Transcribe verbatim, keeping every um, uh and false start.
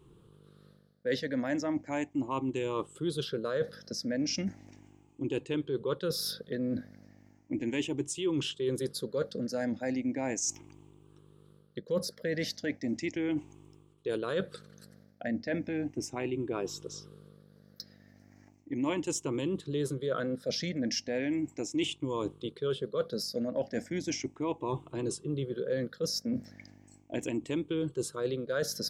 Welche Gemeinsamkeiten haben der physische Leib des Menschen und der Tempel Gottes in, und in welcher Beziehung stehen sie zu Gott und seinem Heiligen Geist? Die Kurzpredigt trägt den Titel Der Leib, ein Tempel des Heiligen Geistes. Im Neuen Testament lesen wir an verschiedenen Stellen, dass nicht nur die Kirche Gottes, sondern auch der physische Körper eines individuellen Christen als ein Tempel des Heiligen Geistes